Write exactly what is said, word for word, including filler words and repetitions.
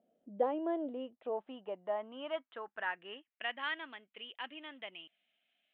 Diamond league trophy ಗೆದ್ದ ನೀರಜ್ ಚೋಪ್ರಾಗೆ ಪ್ರಧಾನಮಂತ್ರಿ ಅಭಿನಂದನೆ.